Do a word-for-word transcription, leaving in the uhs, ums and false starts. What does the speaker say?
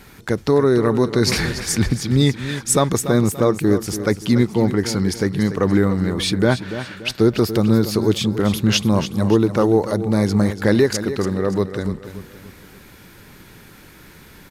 который, работая с, с людьми, сам постоянно сталкивается с такими комплексами, с такими проблемами у себя, что это становится очень прям смешно. А более того, одна из моих коллег, с которыми работаем